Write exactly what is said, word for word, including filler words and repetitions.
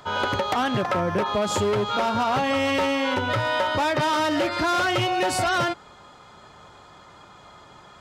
अनपढ़ पशु कहाए, पढ़ा लिखा इंसान